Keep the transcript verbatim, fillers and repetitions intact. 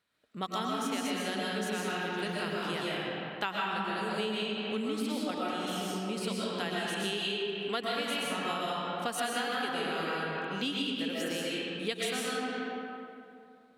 مقامی سیاستدانوں کے ساتھ مل کر کام کیا، تاہم لکھنؤ میں انیس سو اڑتیس انیس سو انتالیس کے مدح صحابہ فسادات کے دوران لیگ کی طرف سے یکساں